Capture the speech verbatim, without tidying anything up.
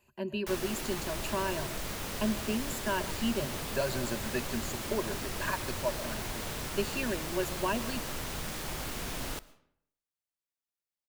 and be released until trial, and things got heated. Dozens of the victims' supporters attacked the Clark County. The hearing was widely